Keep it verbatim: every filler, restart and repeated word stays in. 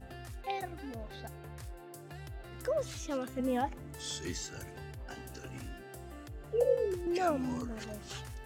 hermosa. ¿Cómo se llama, señor? César Antonín. ¡Qué amor!